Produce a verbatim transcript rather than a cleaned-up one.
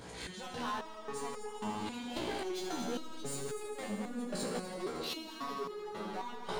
Já